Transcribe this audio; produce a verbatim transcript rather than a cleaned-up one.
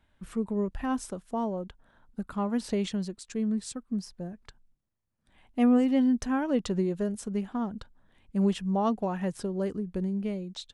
The frugal repast that followed, the conversation was extremely circumspect, and related entirely to the events of the hunt, in which Magua had so lately been engaged.